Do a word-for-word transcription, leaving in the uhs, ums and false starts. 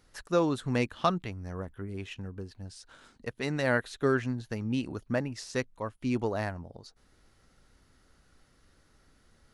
to those who make hunting their recreation or business, if in their excursions they meet with many sick or feeble animals.